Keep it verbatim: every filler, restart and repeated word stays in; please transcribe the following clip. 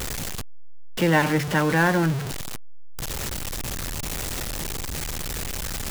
que la restauraron.